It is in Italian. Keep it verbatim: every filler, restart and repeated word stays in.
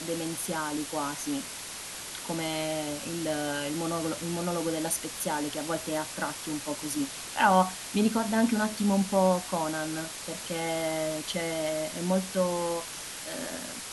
demenziali quasi, come il, il, monologo, il monologo della Speziale, che a volte è a tratti un po' così, però mi ricorda anche un attimo un po' Conan, perché c'è, è molto... Eh,